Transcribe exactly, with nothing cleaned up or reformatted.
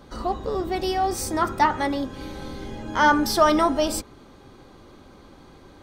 couple of videos, not that many. Um, so I know basically